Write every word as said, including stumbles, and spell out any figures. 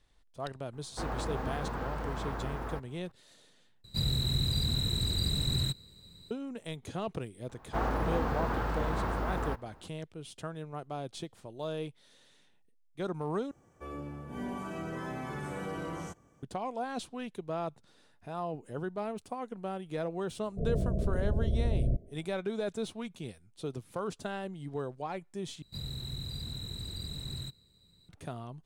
Talking about Mississippi State basketball. Appreciate James coming in. Boone and Company at the Cottonville Marketplace. It's right there by campus. Turn in right by a Chick-fil-A. Go to Maroon. We talked last week about how everybody was talking about you got to wear something different for every game. And you got to do that this weekend. So the first time you wear white this year, com